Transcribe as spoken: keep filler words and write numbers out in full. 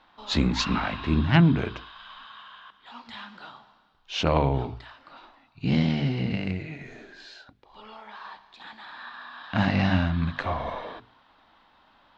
since nineteen hundred. Long time ago. So, long time ago. Yes, I am called